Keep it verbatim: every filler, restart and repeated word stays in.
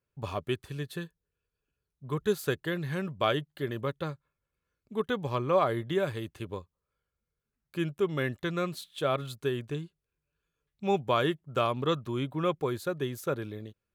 ଭାବିଥିଲି ଯେ ଗୋଟେ ସେକେଣ୍ଡ ହ୍ୟାଣ୍ଡ ବାଇକ୍ କିଣିବାଟା ଗୋଟେ ଭଲ ଆଇଡିଆ ହେଇଥିବ, କିନ୍ତୁ ମେଣ୍ଟେନାନ୍ସ ଚାର୍ଜ ଦେଇ ଦେଇ ମୁଁ ବାଇକ୍ ଦାମ୍‌ର ଦୁଇଗୁଣ ପଇସା ଦେଇସାରିଲିଣି ।